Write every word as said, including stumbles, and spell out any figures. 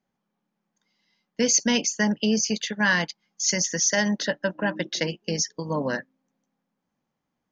This makes them easier to ride since the center of gravity is lower.